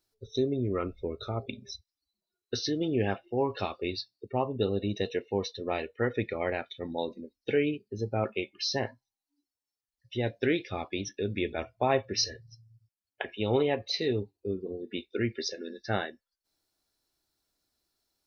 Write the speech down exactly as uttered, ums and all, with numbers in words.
Assuming you run four copies. Assuming you have four copies, the probability that you're forced to write a perfect guard after a mulligan of three is about eight percent. If you had three copies, it would be about five percent. If you only had two, it would only be three percent of the time.